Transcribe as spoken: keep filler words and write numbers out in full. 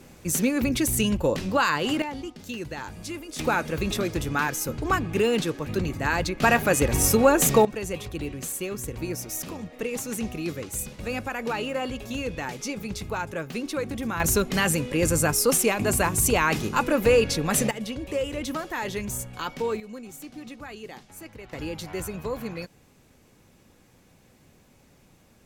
dois mil e vinte e cinco, Guaíra Liquida. De vinte e quatro a vinte e oito de março, uma grande oportunidade para fazer as suas compras e adquirir os seus serviços com preços incríveis. Venha para Guaíra Liquida, de vinte e quatro a vinte e oito de março, nas empresas associadas à SIAG. Aproveite uma cidade inteira de vantagens. Apoio Município de Guaíra, Secretaria de Desenvolvimento.